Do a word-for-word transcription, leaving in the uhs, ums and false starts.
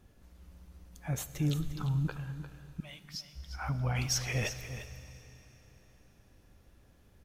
A still tongue makes a wise head.